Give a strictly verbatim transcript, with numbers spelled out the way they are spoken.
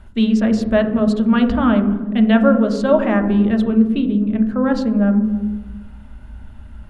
These I spent most of my time, and never was so happy as when feeding and caressing them.